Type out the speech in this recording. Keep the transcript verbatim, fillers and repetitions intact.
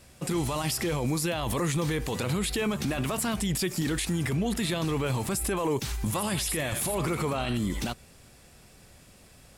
Valašského muzea v Rožnově pod Radhoštěm na dvacátý třetí ročník multižánrového festivalu Valašské folkrokování.